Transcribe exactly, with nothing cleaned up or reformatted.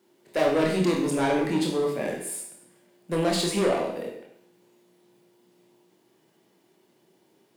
that what he did was not an impeachable offense, then let's just hear all of it.